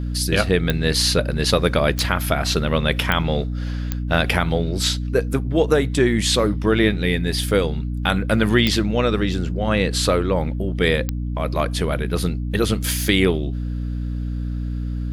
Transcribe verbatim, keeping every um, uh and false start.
It's yep. him and this uh, and this other guy Tafas, and they're on their camel uh, camels. The, the, what they do so brilliantly in this film, and and the reason, one of the reasons why it's so long, albeit I'd like to add, it doesn't it doesn't feel